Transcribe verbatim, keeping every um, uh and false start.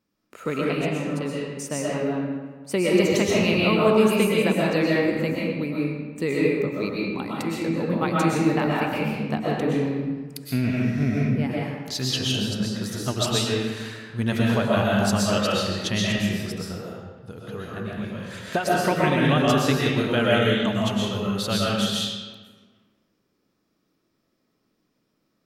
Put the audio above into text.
pretty heteronormative. So, um, so yeah, just checking in. Oh, all these things that we don't even think we do, but we might do them, or we might do them without thinking that we're doing them. Mm-hmm. Yeah. It's interesting, isn't it? Because obviously we never quite know how the zeitgeist is changing things that are, that are occurring anyway. That's the problem. We like to think that we're very knowledgeable and so much